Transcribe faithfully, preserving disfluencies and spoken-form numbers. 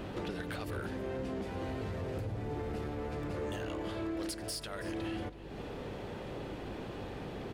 to their cover. Now, let's get started.